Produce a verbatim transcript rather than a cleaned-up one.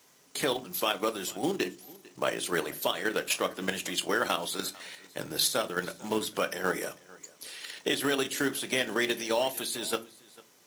killed and five others wounded by Israeli fire that struck the ministry's warehouses in the southern Muzba area. Israeli troops again raided the offices of